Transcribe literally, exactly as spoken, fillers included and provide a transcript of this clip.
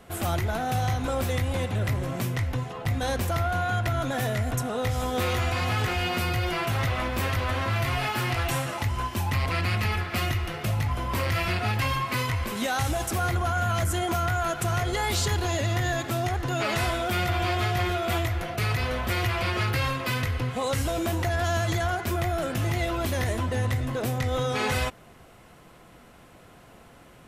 سلام وليدو متابمتو يا متوال وازمات يشرقود هولو من دايات مولي ولندن